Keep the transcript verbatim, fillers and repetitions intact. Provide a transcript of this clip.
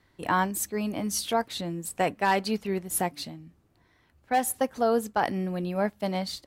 the on-screen instructions that guide you through the section. Press the close button when you are finished